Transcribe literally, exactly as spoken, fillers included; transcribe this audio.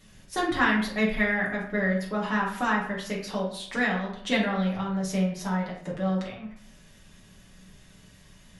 Sometimes a pair of birds will have five or six holes drilled, generally on the same side of the building.